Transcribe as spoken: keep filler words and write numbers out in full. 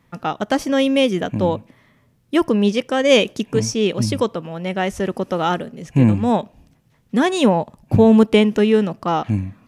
なんか私のイメージだと、うん、よく身近で聞くし、うん、お仕事もお願いすることがあるんですけども、うん、何を工務店というのか、うん、